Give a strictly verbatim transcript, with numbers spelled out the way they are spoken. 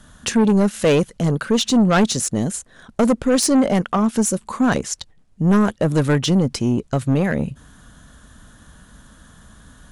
treating of faith and Christian righteousness, of the person and office of Christ, not of the virginity of Mary.